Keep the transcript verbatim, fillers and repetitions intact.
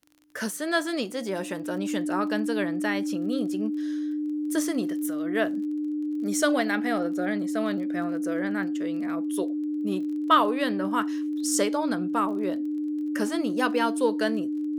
可是那是你自己的选择，你选择要跟这个人在一起，你已经这是你的责任，你身为男朋友的责任，你身为女朋友的责任，那你就应该要做。你抱怨的话谁都能抱怨，可是你要不要做跟你